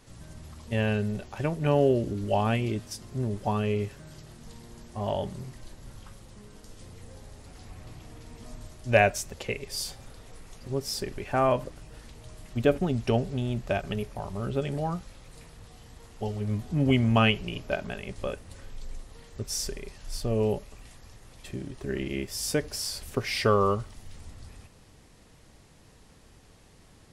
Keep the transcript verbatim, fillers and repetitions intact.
And I don't know why it's why um that's the case. Let's see, we have we definitely don't need that many farmers anymore. Well, we we might need that many, but let's see. So two, three, six for sure.